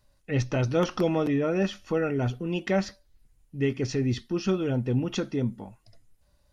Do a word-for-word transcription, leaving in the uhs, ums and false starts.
Estas dos comodidades fueron las únicas de que se dispuso durante mucho tiempo.